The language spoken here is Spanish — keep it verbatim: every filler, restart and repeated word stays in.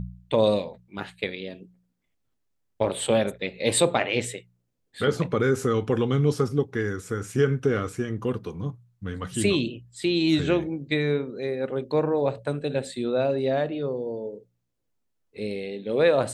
todo más que bien, por suerte. Eso parece. Eso Eso parece. parece, o por lo menos es lo que se siente así en corto, ¿no? Me imagino. Sí, sí, yo Sí. que eh, recorro bastante la ciudad diario, eh, lo veo